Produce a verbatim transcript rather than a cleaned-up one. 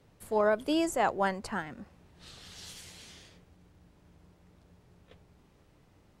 four of these at one time.